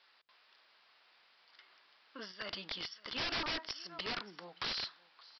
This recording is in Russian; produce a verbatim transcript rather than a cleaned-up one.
зарегистрировать sberbox